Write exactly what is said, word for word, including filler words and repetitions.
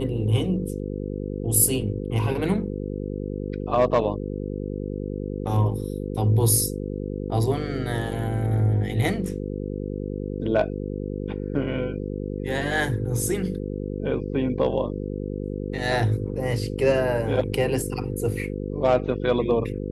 الهند والصين هي حاجة منهم؟ اه طبعا. اه. طب بص، أظن آه، الهند. لا. ياه، الصين. الصين طبعا. ياه، ماشي كده. يلا. كده لسه واحد صفر. واحد صفر، يلا دور.